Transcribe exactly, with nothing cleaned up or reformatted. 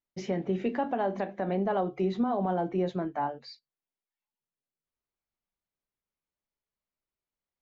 Científica per al tractament de l'autisme o malalties mentals.